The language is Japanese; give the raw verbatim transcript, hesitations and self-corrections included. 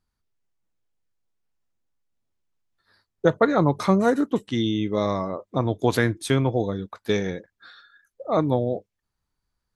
やっぱりあの考えるときは、あの午前中の方が良くて、あの、